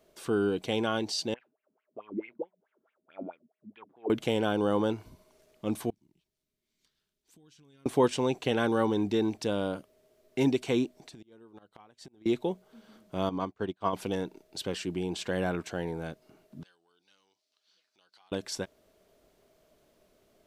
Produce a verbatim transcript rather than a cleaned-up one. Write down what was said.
for a canine sniff. Deployed canine Roman. Unfortunately, unfortunately, canine Roman didn't uh, indicate to the odor of narcotics in the vehicle. Um, I'm pretty confident, especially being straight out of training, that there were no narcotics that